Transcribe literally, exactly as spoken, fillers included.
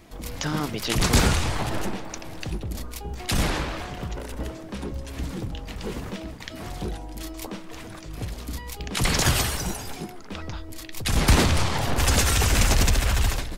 Putain, mais t'as une